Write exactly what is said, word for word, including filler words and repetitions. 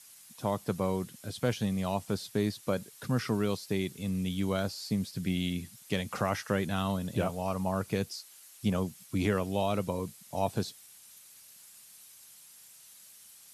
talked about, especially in the office space, but commercial real estate in the U S seems to be getting crushed right now in, in yeah. a lot of markets. You know, we hear a lot about office